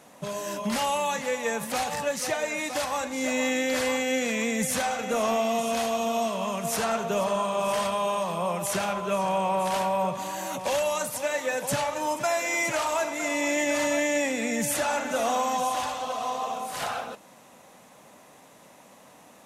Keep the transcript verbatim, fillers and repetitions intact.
مایه فخر شهیدانی سردار سردار سردار اسوه تموم ایرانی سردار